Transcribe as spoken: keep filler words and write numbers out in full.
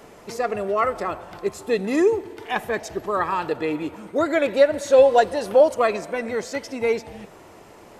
seven in Watertown. It's the new F X Capura Honda, baby. We're going to get them sold like this Volkswagen's been here sixty days.